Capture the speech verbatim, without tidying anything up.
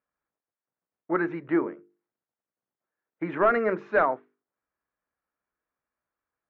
What is he doing? He's running himself